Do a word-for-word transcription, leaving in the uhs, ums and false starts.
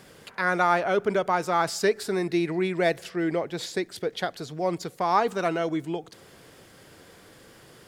And I opened up Isaiah six and indeed reread through not just six, but chapters one to five that I know we've looked